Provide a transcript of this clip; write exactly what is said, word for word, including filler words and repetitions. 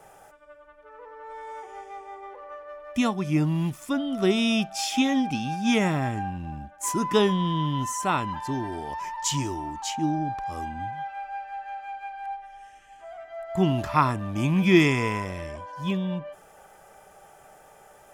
雕影分为千里雁，词根散作九秋蓬。共看明月应